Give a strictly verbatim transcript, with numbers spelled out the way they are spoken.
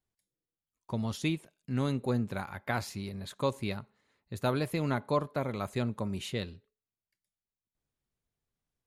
Como Sid no encuentra a Cassie en Escocia, establece una corta relación con Michelle.